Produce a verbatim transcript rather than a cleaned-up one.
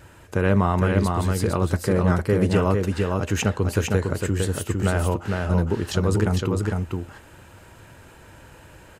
které máme, které máme ale také ale nějaké vydělat, vydělat, ať už na koncertech, ať už ze vstupného, nebo i třeba z grantů.